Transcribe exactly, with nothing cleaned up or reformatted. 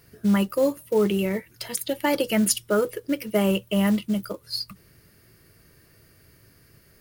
Michael Fortier testified against both McVeigh and Nichols.